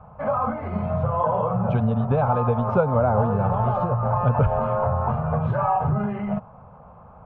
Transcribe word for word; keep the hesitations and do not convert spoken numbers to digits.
Johnny Hallyday, Harley Davidson, voilà, oui. Alors, bien sûr. Attends.